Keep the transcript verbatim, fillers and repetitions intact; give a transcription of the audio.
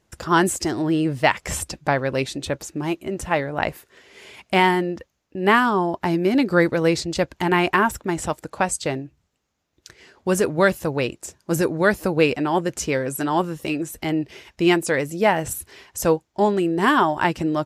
constantly vexed by relationships my entire life. And now I'm in a great relationship and I ask myself the question, was it worth the wait? Was it worth the wait and all the tears and all the things? And the answer is yes. So only now I can look